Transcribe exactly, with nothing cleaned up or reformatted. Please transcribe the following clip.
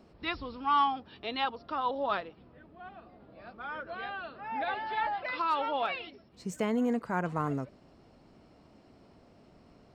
This was wrong, and that was cold-hearted. It was. Yep. Murder. Yep. No justice. Cold-hearted. She's standing in a crowd of onlookers.